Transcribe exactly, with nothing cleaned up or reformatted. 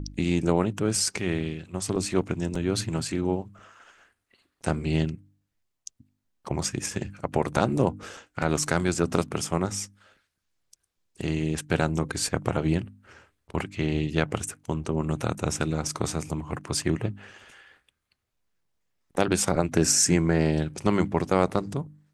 Y lo bonito es que no solo sigo aprendiendo yo, sino sigo también, ¿cómo se dice?, aportando a los cambios de otras personas, eh, esperando que sea para bien, porque ya para este punto uno trata de hacer las cosas lo mejor posible. Tal vez antes sí me, pues no me importaba tanto,